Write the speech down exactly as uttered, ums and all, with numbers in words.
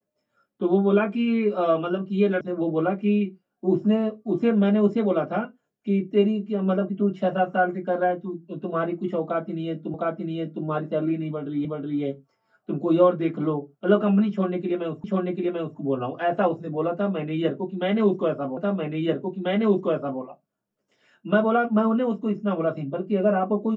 तो वो बोला कि अ, मतलब कि ये लड़के वो बोला कि उसने उसे मैंने उसे बोला था कि तेरी क्या मतलब कि तू छह सात साल से कर रहा है, तू तुम्हारी कुछ औकात ही नहीं है, तुम औकात ही नहीं है, तुम्हारी सैलरी नहीं बढ़ रही है बढ़ रही है, तुम कोई और देख लो। मतलब कंपनी छोड़ने के लिए मैं उसको छोड़ने के लिए मैं उसको बोल रहा हूँ, ऐसा उसने बोला था मैनेजर को कि मैंने उसको ऐसा बोला था मैनेजर को कि मैंने उसको ऐसा बोला। मैं बोला मैं उन्हें उसको इतना बोला सिंपल कि अगर आपको कोई